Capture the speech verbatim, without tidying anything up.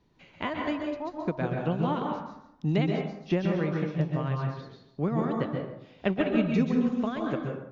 And they talk about it a lot. Next generation advisors, where are they? And what do you do when you find them?